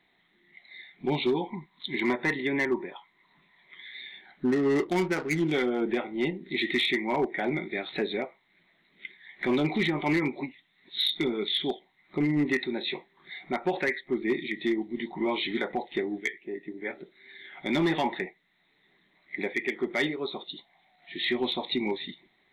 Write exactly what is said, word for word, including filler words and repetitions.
Bonjour, je m'appelle Lionel Aubert. Le onze avril dernier, j'étais chez moi au calme, vers seize heures, quand d'un coup j'ai entendu un bruit euh, sourd, comme une détonation. Ma porte a explosé, j'étais au bout du couloir, j'ai vu la porte qui a, ouvert, qui a été ouverte. Un homme est rentré. Il a fait quelques pas, il est ressorti. Je suis ressorti moi aussi.